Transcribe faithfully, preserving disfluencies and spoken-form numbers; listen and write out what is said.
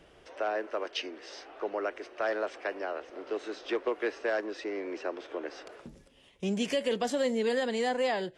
Está en tabachines, como la que está en las cañadas. Entonces yo creo que este año sí iniciamos con eso. Indica que el paso de nivel de Avenida Real